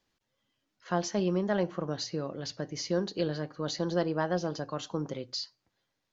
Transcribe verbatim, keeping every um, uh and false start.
Fa el seguiment de la informació, les peticions i les actuacions derivades dels acords contrets.